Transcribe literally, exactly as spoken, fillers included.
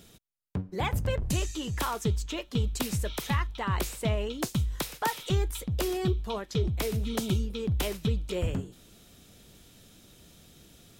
Let's be picky, cause it's tricky to subtract, I say. But it's important and you need it every day.